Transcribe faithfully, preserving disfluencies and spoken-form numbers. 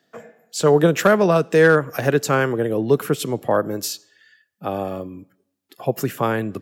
So we're going to travel out there ahead of time. We're going to go look for some apartments, um, hopefully find the